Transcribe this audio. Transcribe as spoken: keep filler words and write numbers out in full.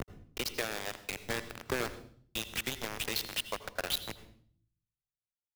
Eesti aja järgi nüüd pöörd liikus Riigikogus esimest korda pärast